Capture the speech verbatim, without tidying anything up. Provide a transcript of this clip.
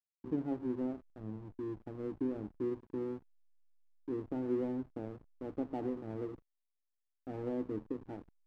You can have either um, the community and peaceful to some events for better public knowledge and where they should have